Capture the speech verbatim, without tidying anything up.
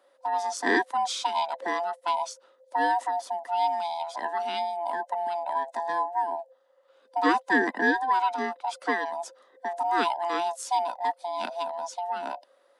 There was a saffron sheen upon her face, thrown from some green leaves overhanging the open window of the low room, and I thought all the Weather Doctor's comments of the night when I had seen it looking at him as he read.